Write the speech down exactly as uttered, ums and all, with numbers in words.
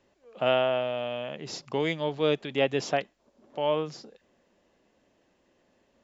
uh is going over to the other side Paul's